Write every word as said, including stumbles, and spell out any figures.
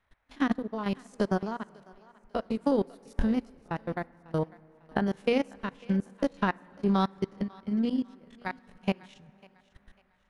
had a wife still alive, but divorce was permitted by direct law, and the fierce passions of the type demanded an immediate gratification.